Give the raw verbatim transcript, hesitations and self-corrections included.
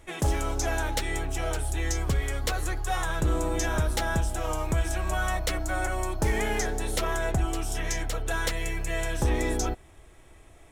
Хочу, как дым, чё сливые глаза тону. Я знаю, что мы же мои крепкие руки. Ты своей души подари мне жизнь.